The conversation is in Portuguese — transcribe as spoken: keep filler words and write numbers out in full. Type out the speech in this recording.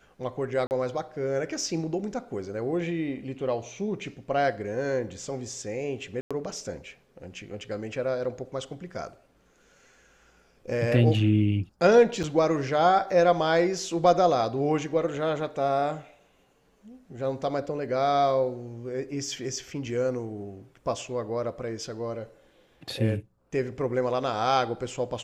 uma cor de água mais bacana, que assim, mudou muita coisa, né? Hoje, Litoral Sul, tipo Praia Grande, São Vicente, melhorou bastante. Antigamente era, era um pouco mais complicado. É, Entendi. O, antes, Guarujá era mais o badalado. Hoje, Guarujá já tá... já não tá mais tão legal. Esse, esse fim de ano que passou agora para esse agora, é, teve problema lá na água, o pessoal passou